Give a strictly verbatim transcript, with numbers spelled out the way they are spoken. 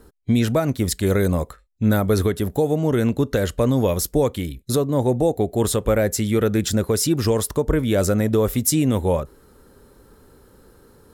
Міжбанківський ринок. На безготівковому ринку теж панував спокій. З одного боку, курс операцій юридичних осіб жорстко прив'язаний до офіційного.